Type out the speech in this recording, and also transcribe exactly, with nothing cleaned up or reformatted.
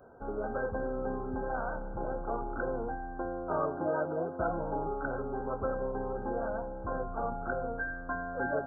complet.